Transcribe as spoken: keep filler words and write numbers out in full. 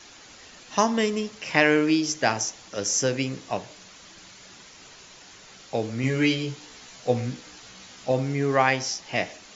How many calories does a serving of omuri, om, omurice have?